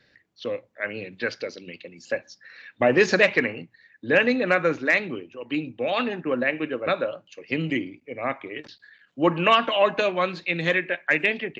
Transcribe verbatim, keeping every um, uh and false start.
So, I mean, it just doesn't make any sense. By this reckoning, learning another's language or being born into a language of another, so Hindi in our case, would not alter one's inherent identity.